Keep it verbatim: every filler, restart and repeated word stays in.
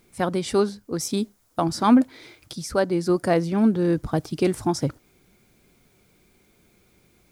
faire des choses aussi ensemble qui soient des occasions de pratiquer le français.